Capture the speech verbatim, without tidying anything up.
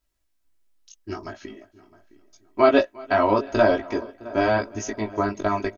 No me fío. Vamos a ver la otra, a ver qué tal. Dice que encuentra un